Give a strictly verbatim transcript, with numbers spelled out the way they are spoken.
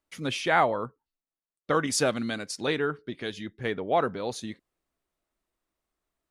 from the shower thirty-seven minutes later because you pay the water bill. So you